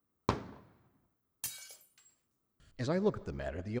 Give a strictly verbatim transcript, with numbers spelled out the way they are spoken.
As I look at the matter, the